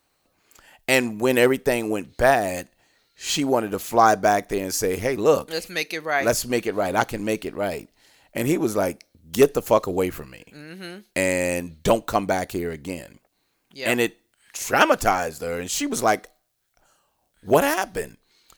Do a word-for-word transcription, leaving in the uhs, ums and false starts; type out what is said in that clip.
And when everything went bad, she wanted to fly back there and say, hey, look. Let's make it right. Let's make it right. I can make it right. And he was like, get the fuck away from me. Mm-hmm. And don't come back here again. Yep. And it traumatized her. And she was like, what happened?